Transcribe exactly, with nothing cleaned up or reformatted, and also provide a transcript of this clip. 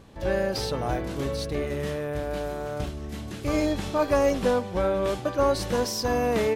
Vessel I could steer, if I gained the world but lost the sea.